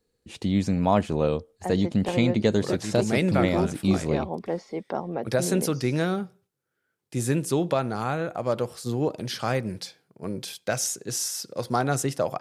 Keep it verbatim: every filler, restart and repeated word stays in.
to using modulo is that you can chain together successive commands easily. Und das sind so Dinge, die sind so banal, aber doch so entscheidend. Und das ist aus meiner Sicht auch